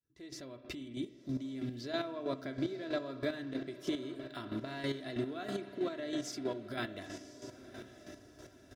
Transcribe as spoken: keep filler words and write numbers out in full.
Mutesa wa pili ndiye mzawa wa kabila la Waganda pekee ambaye aliwahi kuwa rais wa Uganda.